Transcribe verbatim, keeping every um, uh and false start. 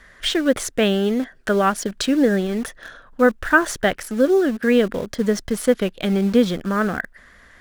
With Spain, the loss of two millions, were prospects little agreeable to this pacific and indigent monarch.